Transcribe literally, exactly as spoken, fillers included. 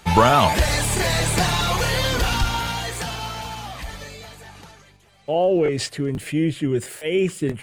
Brown. Always to infuse you with faith and